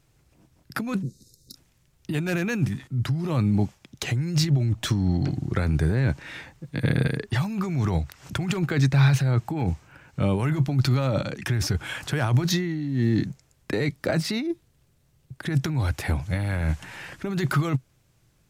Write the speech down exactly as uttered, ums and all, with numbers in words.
그 뭐 옛날에는 누런 뭐 갱지봉투라는 데에 현금으로 동전까지 다 사갖고 어, 월급 봉투가 그랬어요. 저희 아버지 때까지 그랬던 것 같아요. 예. 그럼 이제 그걸